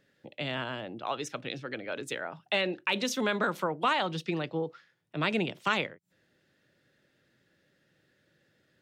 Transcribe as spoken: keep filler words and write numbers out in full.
and all these companies were going to go to zero. And I just remember for a while just being like, well, am I going to get fired?